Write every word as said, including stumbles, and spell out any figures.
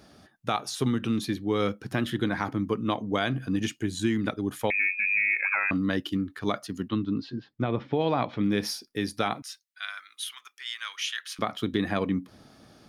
that some redundancies were potentially going to happen, but not when, and they just presumed that they would fall on making collective redundancies. Now, the fallout from this is that um, some of the P and O ships have actually been held in